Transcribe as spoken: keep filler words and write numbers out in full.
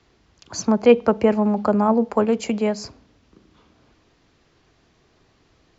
смотреть по первому каналу поле чудес